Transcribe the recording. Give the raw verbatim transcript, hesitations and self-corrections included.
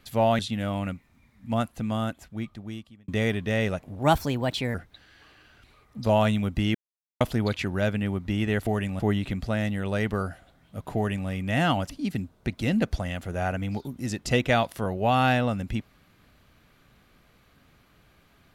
volumes, you know, on a month to month, week to week, even day to day, like roughly what your volume would be, roughly what your revenue would be, therefore you can plan your labor accordingly. Now, if you even begin to plan for that, I mean, is it take out for a while and then people